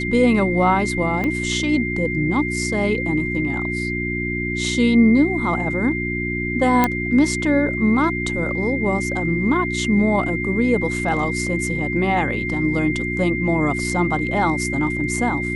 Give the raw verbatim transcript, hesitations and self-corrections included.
Being a wise wife, she did not say anything else. She knew, however, that Mister Mud Turtle was a much more agreeable fellow since he had married and learned to think more of somebody else than of himself.